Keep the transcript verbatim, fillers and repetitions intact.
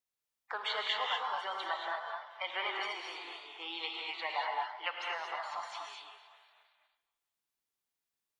Comme chaque jour à trois heures du matin, elle venait de s'éveiller et il était déjà là, l'observant sans ciller.